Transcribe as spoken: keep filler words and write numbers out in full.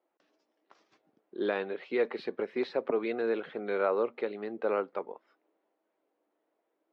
La energía que se precisa proviene del generador que alimenta el altavoz.